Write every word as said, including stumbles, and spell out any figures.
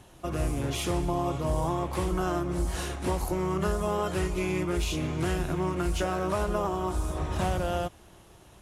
آدم شما دعا کنم با خانوادگی بشیم مهمون کربلا.